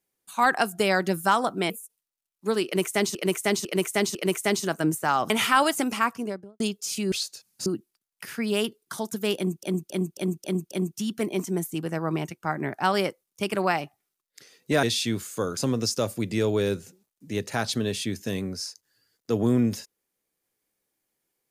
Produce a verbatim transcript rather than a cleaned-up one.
part of their development is really an extension, an extension, an extension, an extension of themselves, and how it's impacting their ability to, to create, cultivate, and, and, and, and, and, and deepen intimacy with their romantic partner. Elliot, take it away. Yeah, issue first. Some of the stuff we deal with, the attachment issue things, the wound